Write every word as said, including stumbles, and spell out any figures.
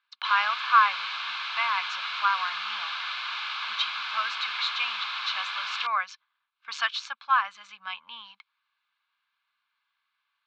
piled high with bags of flour and meal, which he proposed to exchange at the Cheslow stores for such supplies as he might need.